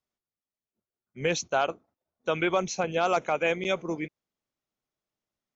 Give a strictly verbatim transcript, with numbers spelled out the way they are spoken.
Més tard també va ensenyar a l'Acadèmia Provincial de Música.